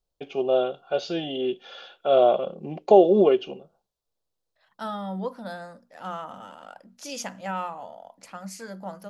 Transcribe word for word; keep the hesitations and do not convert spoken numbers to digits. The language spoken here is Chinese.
为主呢，还是以呃购物为主呢？嗯，我可能呃既想要尝试广州